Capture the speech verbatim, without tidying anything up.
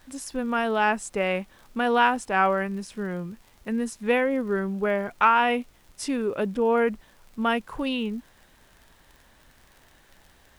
This has been my last day, my last hour in this room, in this very room where I, too, adored my queen.